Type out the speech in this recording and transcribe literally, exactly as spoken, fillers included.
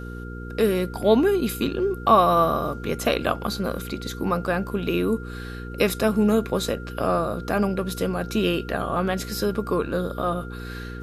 øh, grumme i film og bliver talt om og sådan noget, fordi det skulle man gerne kunne leve efter hundrede procent, og der er nogen, der bestemmer diæter, og man skal sidde på gulvet, og